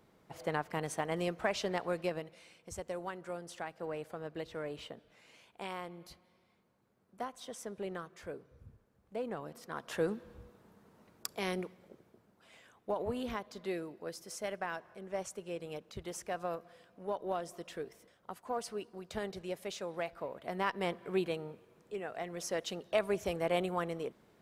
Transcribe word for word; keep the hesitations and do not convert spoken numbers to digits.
in Afghanistan. And the impression that we're given is that they're one drone strike away from obliteration. And that's just simply not true. They know it's not true. And what we had to do was to set about investigating it to discover what was the truth. Of course, we, we turned to the official record, and that meant reading, you know, and researching everything that anyone in the